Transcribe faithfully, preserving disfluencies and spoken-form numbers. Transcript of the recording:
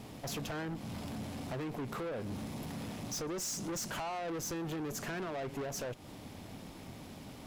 faster time? I think we could. So this, this car, this engine, it's kind of like the S R